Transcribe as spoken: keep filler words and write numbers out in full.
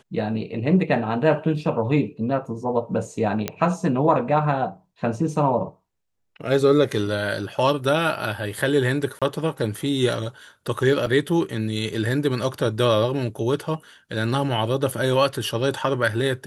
يعني الهند كان عندها بوتنشال رهيب انها تتظبط، بس يعني حاسس ان هو رجعها خمسين سنه ورا. عايز اقول لك ال- الحوار ده هيخلي الهند في فتره كان في تقرير قريته ان الهند من اكتر الدول رغم من قوتها الا انها معرضه في اي وقت لشرائط حرب اهليه